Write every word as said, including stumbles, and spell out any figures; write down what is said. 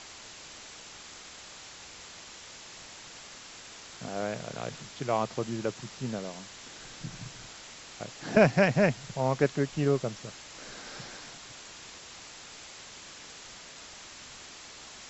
Ah ouais, alors il faut que tu leur introduises la poutine alors. Ouais. En quelques kilos comme ça.